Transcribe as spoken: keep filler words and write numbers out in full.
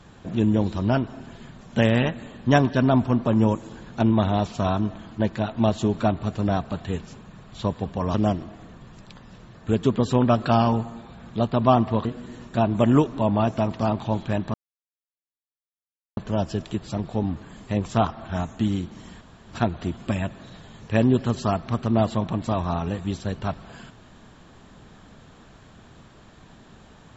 ยืนยงเท่านั้นแต่ยังจะนำผลประโยชน์อันมหาศาลในการมาสู่การพัฒนาประเทศสปป.ลาวนั้นเพื่อจุดประสงค์ดังกล่าวรัฐบาลพวกการบรรลุเป้าหมายต่างๆของแผนพัฒนาเศรษฐกิจสังคมแห่งชาติห้าปีครั้งที่แปดแผนยุทธศาสตร์พัฒนาสองพันยี่สิบห้าและวิสัยทัศน์